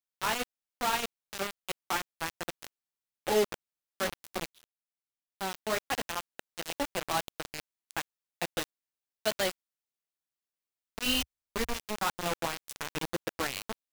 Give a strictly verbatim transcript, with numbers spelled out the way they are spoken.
I tried to go and find my old uh, or I had a house and I don't get a lot of them, but like we really do not know why it's happening with the brain.